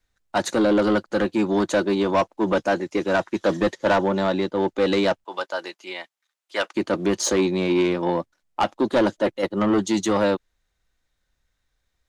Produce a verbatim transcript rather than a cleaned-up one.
आजकल अलग अलग तरह की वॉच आ गई है, वो आपको बता देती है अगर आपकी तबीयत खराब होने वाली है तो वो पहले ही आपको बता देती है कि आपकी तबीयत सही नहीं है, ये वो। आपको क्या लगता है टेक्नोलॉजी जो है